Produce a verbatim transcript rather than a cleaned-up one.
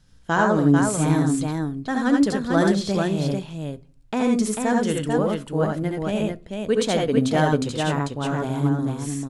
Following the sound, sound, the hunter, the hunter plunged, plunged ahead and discovered a dwarf dwarf in a pit, which had been dug to trap wild animals.